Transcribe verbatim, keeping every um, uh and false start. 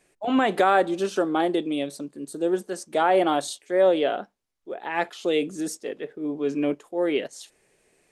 Oh my God, you just reminded me of something. So there was this guy in Australia who actually existed who was notorious